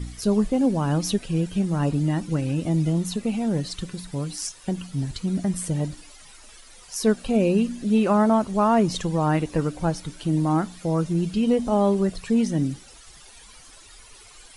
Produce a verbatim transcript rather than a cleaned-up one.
So within a while Sir Kay came riding that way, and then Sir Gaheris took his horse and met him and said, Sir Kay, ye are not wise to ride at the request of King Mark, for he dealeth all with treason.